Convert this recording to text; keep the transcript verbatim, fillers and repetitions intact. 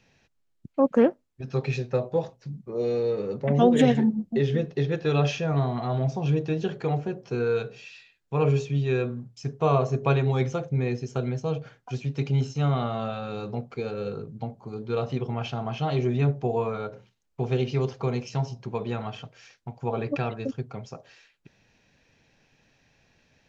Ok. Je vais toquer chez ta porte. Euh, On va bonjour, et je ouvrir. vais, et je vais, et je vais te lâcher un, un mensonge. Je vais te dire qu'en fait, euh, voilà, je suis, euh, c'est pas, c'est pas les mots exacts, mais c'est ça le message. Je suis technicien euh, donc, euh, donc euh, de la fibre machin machin, et je viens pour, euh, pour vérifier votre connexion si tout va bien machin. Donc voir les câbles, des trucs comme ça.